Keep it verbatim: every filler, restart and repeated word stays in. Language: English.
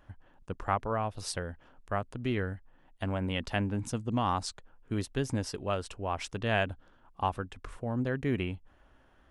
The proper officer brought the bier, and when the attendants of the mosque, whose business it was to wash the dead, offered to perform their duty,